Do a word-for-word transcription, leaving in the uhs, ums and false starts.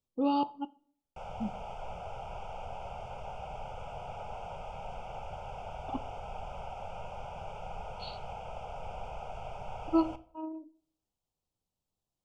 うわー、うわー